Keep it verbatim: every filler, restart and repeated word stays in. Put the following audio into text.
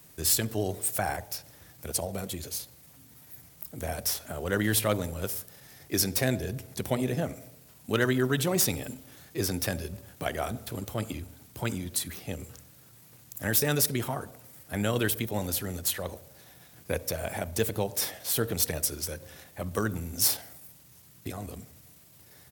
the simple fact that it's all about Jesus. That uh, whatever you're struggling with is intended to point you to him. Whatever you're rejoicing in is intended by God to point you, point you to him. I understand this can be hard. I know there's people in this room that struggle, that uh, have difficult circumstances, that have burdens beyond them.